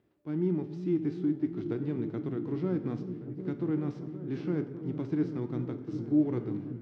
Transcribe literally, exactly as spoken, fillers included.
Помимо всей этой суеты каждодневной, которая окружает нас и которая нас лишает непосредственного контакта с городом,